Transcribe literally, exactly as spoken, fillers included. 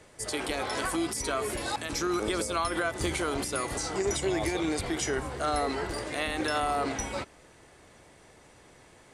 to get the food stuff, and Drew would give us an autographed picture of himself. He looks really good in this picture. Um, and um,